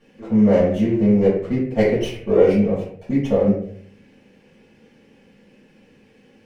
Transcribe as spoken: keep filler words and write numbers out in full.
command using the pre-packaged version of Python